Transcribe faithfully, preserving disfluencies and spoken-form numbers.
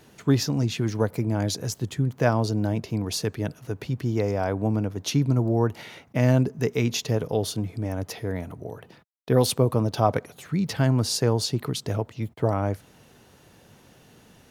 Recently, she was recognized as the two thousand nineteen recipient of the P P A I Woman of Achievement Award and the H. Ted Olson Humanitarian Award. Daryl spoke on the topic, Three Timeless Sales Secrets to Help You Thrive.